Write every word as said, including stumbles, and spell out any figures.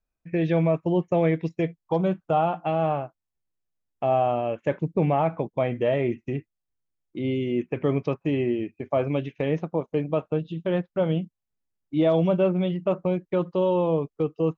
seja uma solução aí para você começar a, a se acostumar com, com a ideia em si. E você perguntou se, se faz uma diferença, pô, fez bastante diferença para mim. E é uma das meditações que eu tô, que eu tô